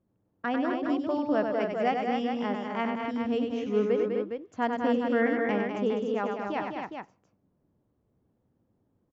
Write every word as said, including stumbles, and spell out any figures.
I know people who have the exact name as M P H Rubin, Tan Pay Fern, and Tay Seow Kiat.